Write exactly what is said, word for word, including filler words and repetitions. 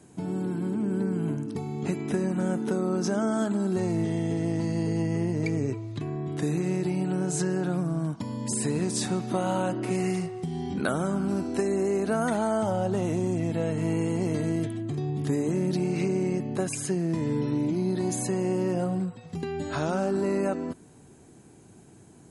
इतना तो जान ले तेरी नजरों से छुपा के नाम तेरा ले रहे, तेरी ही तस्वीर से हम हाल